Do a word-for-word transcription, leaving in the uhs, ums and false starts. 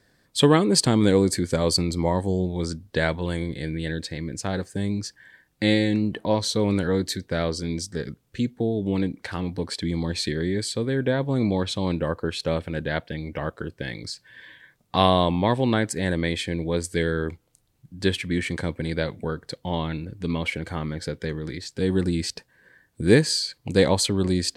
So around this time in the early two thousands, Marvel was dabbling in the entertainment side of things. And also in the early two thousands, the people wanted comic books to be more serious. So they're dabbling more so in darker stuff and adapting darker things. Um, Marvel Knights Animation was their distribution company that worked on the motion comics that they released. They released this. They also released